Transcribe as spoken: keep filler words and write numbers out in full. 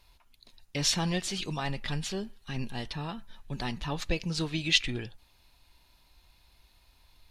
Es handelt sich um eine Kanzel, einen Altar und ein Taufbecken sowie Gestühl.